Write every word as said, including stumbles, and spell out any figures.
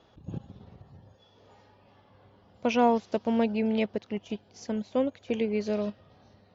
пожалуйста помоги мне подключить самсунг к телевизору